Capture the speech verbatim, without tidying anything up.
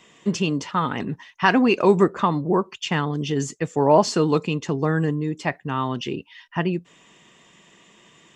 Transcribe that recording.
time. How do we overcome work challenges if we're also looking to learn a new technology? How do you